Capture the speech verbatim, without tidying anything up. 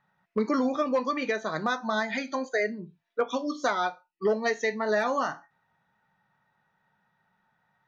มึงก็รู้ข้างบนก็มีเอกสารมากมายให้ต้องเซ็นแล้วเขาอุตส่าห์ลงลายเซ็นมาแล้วอ่ะ